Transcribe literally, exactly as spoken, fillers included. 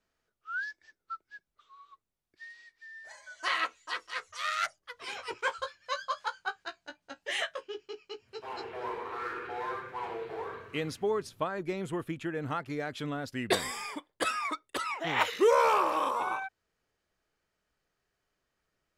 In sports, five games were featured in hockey action last evening.